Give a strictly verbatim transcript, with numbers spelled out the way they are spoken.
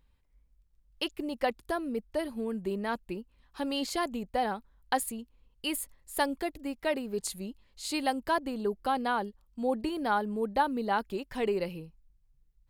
ਇੱਕ ਨਿਕਟਤਮ ਮਿੱਤਰ ਹੋਣ ਦੇ ਨਾਤੇ, ਹਮੇਸ਼ਾ ਦੀ ਤਰ੍ਹਾਂ ਅਸੀਂ ਇਸ ਸੰਕਟ ਦੀ ਘੜੀ ਵਿੱਚ ਵੀ ਸ੍ਰੀਲੰਕਾ ਦੇ ਲੋਕਾਂ ਨਾਲ ਮੋਢੇ ਨਾਲ ਮੋਢਾ ਮਿਲਾ ਕੇ ਖੜ੍ਹੇ ਰਹੇ।